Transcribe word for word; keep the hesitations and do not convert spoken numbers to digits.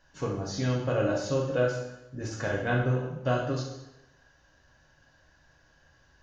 información para las otras descargando datos